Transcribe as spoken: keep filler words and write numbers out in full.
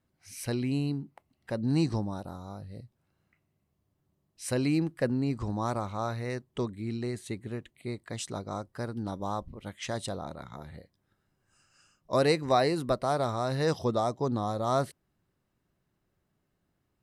سلیم کنی گھما رہا ہے سلیم کنی گھما رہا ہے تو گیلے سگریٹ کے کش لگا کر نواب رکشہ چلا رہا ہے اور ایک واعظ بتا رہا ہے خدا کو ناراض